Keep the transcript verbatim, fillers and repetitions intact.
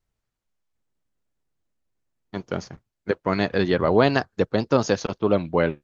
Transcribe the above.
Entonces, le pones el hierbabuena, después entonces eso tú lo envuelves.